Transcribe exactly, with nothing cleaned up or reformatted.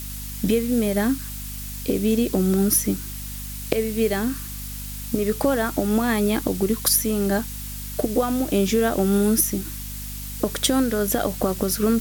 by'ebimera ebiri omunsi. Ebibira nibikora omwanya oguri kusinga kugwamu enjura omunsi. Okuchondoza okwakozwe